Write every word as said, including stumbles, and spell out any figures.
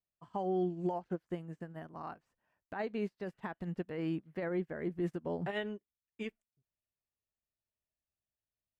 a whole lot of things in their lives. Babies just happen to be very, very visible. And if